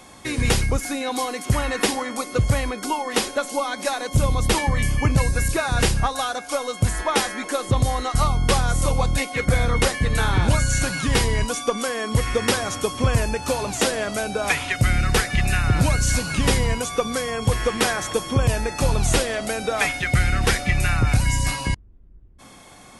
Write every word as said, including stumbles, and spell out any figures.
But see, I'm unexplanatory with the fame and glory. That's why I gotta tell my story with no disguise. A lot of fellas despise because I'm on the uprise, so I think you better recognize. Once again, it's the man with the master plan. They call him Sam, and I think you better recognize. Once again, it's the man with the master plan. They call him Sam, and I think you better recognize.